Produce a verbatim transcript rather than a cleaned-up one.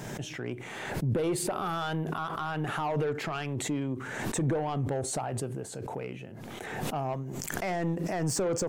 ministry based on on how they're trying to to go on both sides of this equation, um, and and so it's a